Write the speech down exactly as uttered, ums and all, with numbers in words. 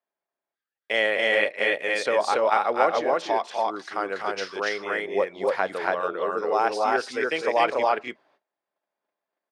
And, and, and, and so, and so I, I, want I want you to talk through kind of kind the training, training what you've had to learn over the last year, because I think a lot of people